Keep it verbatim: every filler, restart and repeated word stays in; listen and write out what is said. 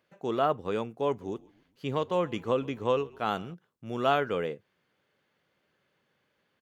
কলা ভয়ংকৰ ভূত সিহঁতৰ দীঘল দীঘল কাণ মূলাৰ দৰে